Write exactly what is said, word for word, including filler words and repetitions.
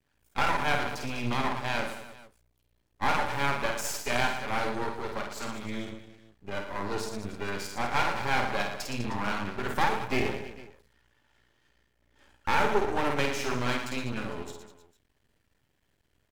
I don't have a team. I don't have I don't have that staff that I work with like some of you that are listening to this. I, I don't have that team around me. But if I did, I would want to make sure my team knows